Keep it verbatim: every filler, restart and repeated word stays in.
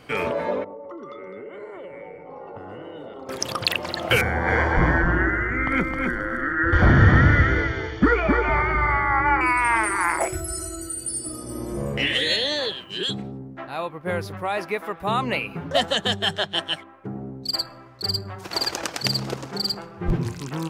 I will prepare a surprise gift for Pomni.